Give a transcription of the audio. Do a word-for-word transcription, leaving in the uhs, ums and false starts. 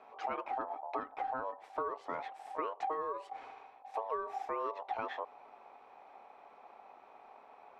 free tools for your free education.